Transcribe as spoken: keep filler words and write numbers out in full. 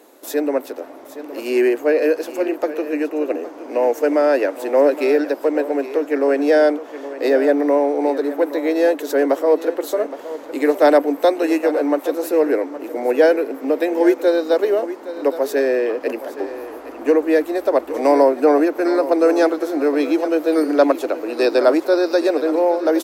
Siendo marcheta. Y fue, ese fue el impacto que yo tuve con ella. No fue más allá, sino que él después me comentó que lo venían, ella habían unos, unos delincuentes que venían, que se habían bajado tres personas y que lo estaban apuntando y ellos en marcheta se volvieron. Y como ya no tengo vista desde arriba, los pasé el impacto. Yo los vi aquí en esta parte, no, no, no los vi cuando venían retrasando, yo los vi aquí cuando estén en la marcheta. Y desde la vista desde allá no tengo la vista.